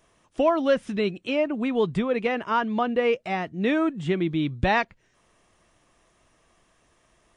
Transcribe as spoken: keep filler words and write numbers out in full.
for listening in. We will do it again on Monday at noon. Jimmy B back